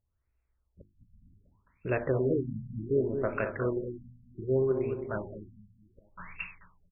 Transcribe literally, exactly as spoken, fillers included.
Latin lim pa katoli lwongo ni bamba.